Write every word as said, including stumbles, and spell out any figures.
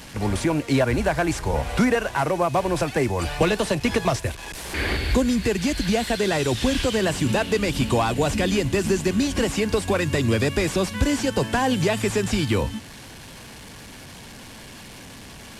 Revolución y Avenida Jalisco. Twitter, arroba vámonos al table. Boletos en Ticketmaster. Con Interjet viaja del aeropuerto de la Ciudad de México a Aguascalientes desde mil trescientos cuarenta y nueve pesos, precio total, viaje sencillo.